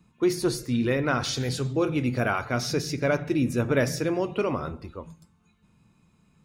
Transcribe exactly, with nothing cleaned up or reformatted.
Questo stile nasce nei sobborghi di Caracas e si caratterizza per essere molto romantico.